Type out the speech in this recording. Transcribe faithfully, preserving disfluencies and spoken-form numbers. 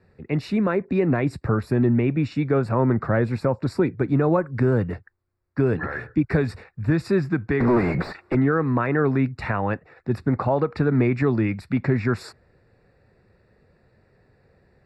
And she might be a nice person, and maybe she goes home and cries herself to sleep. But you know what? Good. Good. Because this is the big leagues, and you're a minor league talent that's been called up to the major leagues because you're